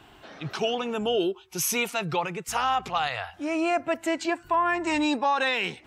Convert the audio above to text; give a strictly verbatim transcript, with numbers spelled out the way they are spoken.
and calling them all to see if they've got a guitar player. Yeah, yeah, but did you find anybody?